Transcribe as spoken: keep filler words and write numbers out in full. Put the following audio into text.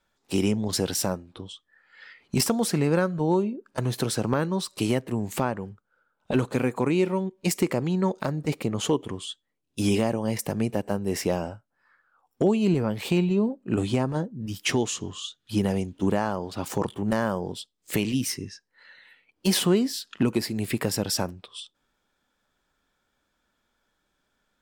queremos ser santos. Y estamos celebrando hoy a nuestros hermanos que ya triunfaron, a los que recorrieron este camino antes que nosotros y llegaron a esta meta tan deseada. Hoy el Evangelio los llama dichosos, bienaventurados, afortunados, felices. Eso es lo que significa ser santos.